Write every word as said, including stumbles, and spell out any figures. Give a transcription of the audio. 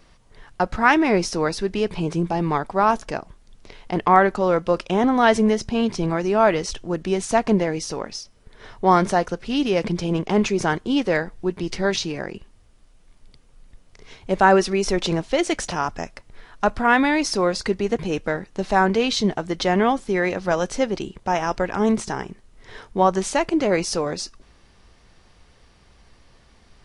A primary source would be a painting by Mark Rothko. An article or book analyzing this painting or the artist would be a secondary source, while an encyclopedia containing entries on either would be tertiary. If I was researching a physics topic, a primary source could be the paper The Foundation of the General Theory of Relativity by Albert Einstein, while the secondary source